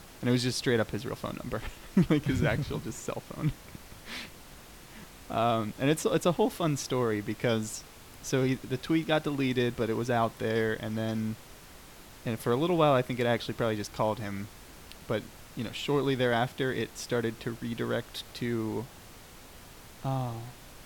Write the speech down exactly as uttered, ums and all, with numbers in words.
And it was just straight up his real phone number, like his actual just cell phone. Um, and it's it's a whole fun story because, so he, the tweet got deleted, but it was out there, and then, and for a little while, I think it actually probably just called him, but you know, shortly thereafter, it started to redirect to, oh,